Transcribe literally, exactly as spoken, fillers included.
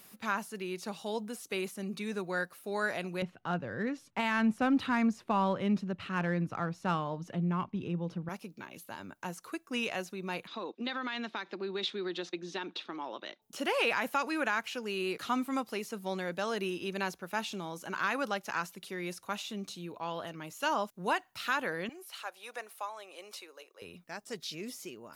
capacity to hold the space and do the work for and with others, and sometimes fall into the patterns ourselves and not be able to recognize them as quickly as we might hope. Never mind the fact that we wish we were just exempt from all of it. Today, I thought we would actually come from a place of vulnerability, even as professionals, and I would like to ask the curious question to you all and myself, what patterns have you been falling into lately? That's a juicy one.